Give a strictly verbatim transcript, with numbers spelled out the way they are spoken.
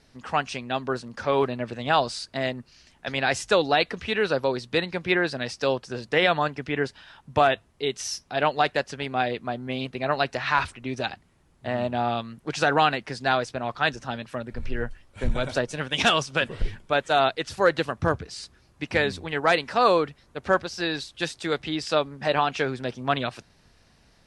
and crunching numbers and code and everything else. And I mean, I still like computers. I've always been in computers, and I still, to this day, I'm on computers. But it's I don't like that to be my, my main thing. I don't like to have to do that. And um, which is ironic because now I spend all kinds of time in front of the computer doing websites and everything else. But right. but uh, it's for a different purpose. Because mm. when you're writing code, the purpose is just to appease some head honcho who's making money off it.